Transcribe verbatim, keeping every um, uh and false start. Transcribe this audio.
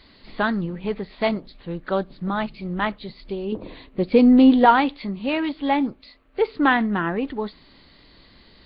Son, you hither sent through God's might and majesty, that in me light and here is lent. This man married was